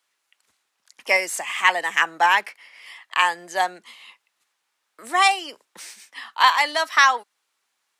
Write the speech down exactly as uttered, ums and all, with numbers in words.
goes to hell in a handbag. And um, Ray, I, I love how